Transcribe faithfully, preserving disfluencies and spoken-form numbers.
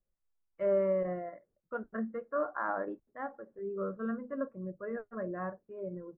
Eh, con respecto a ahorita, pues te digo, solamente lo que me he podido bailar que me